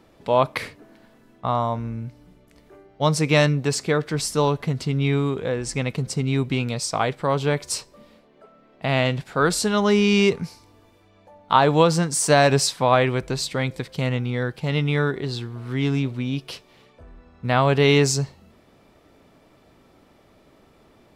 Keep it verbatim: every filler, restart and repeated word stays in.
Buck. Um, once again, this character still continue is going to continue being a side project. And personally, I wasn't satisfied with the strength of Cannoneer. Cannoneer is really weak nowadays.